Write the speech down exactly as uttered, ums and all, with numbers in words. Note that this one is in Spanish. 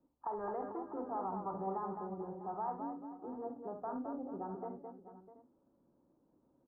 A lo lejos cruzaban por delante de los caballos islas flotantes y gigantes.